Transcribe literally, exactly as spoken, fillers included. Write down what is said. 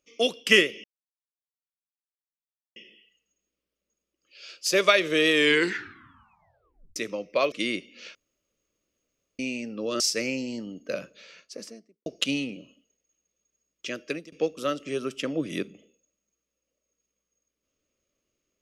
o quê? Você vai ver, irmão Paulo, aqui, no sessenta, sessenta e pouquinho, tinha trinta e poucos anos que Jesus tinha morrido.